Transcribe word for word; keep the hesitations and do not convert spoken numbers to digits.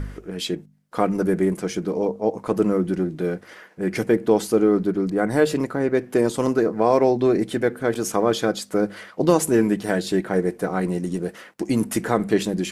şey karnında bebeğin taşıdı. O, o kadın öldürüldü. E, köpek dostları öldürüldü. Yani her şeyini kaybetti. En sonunda var olduğu ekibe karşı savaş açtı. O da aslında elindeki her şeyi kaybetti aynı eli gibi. Bu intikam peşine düştü.